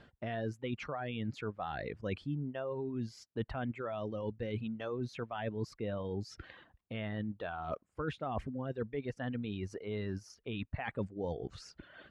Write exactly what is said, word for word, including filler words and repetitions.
as they try and survive. Like, he knows the tundra a little bit. He knows survival skills. And uh, first off, one of their biggest enemies is a pack of wolves.